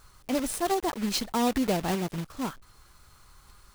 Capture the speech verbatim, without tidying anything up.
and it was settled that we should all be there by eleven o'clock.